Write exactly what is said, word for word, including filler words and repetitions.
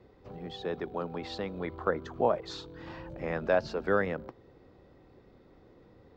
who said that when we sing, we pray twice. And that's a very important